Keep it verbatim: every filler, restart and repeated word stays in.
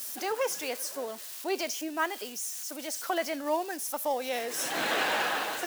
do history at school. We did humanities, so we just coloured in Romans for four years. So